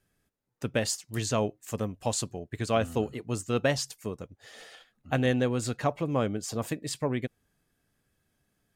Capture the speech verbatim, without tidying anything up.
the best result for them possible, because I mm. thought it was the best for them. Mm. And then there was a couple of moments, and I think this is probably going